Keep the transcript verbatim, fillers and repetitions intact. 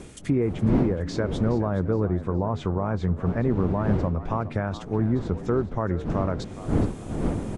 P H Media accepts no liability for loss arising from any reliance on the podcast or use of third parties' products.